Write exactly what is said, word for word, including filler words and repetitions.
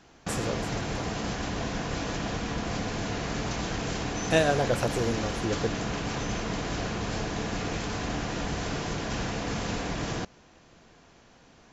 えー、なんか殺人の記憶に。